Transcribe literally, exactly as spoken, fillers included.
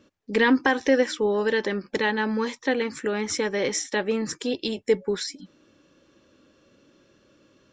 Gran parte de su obra temprana muestra la influencia de Stravinsky y Debussy.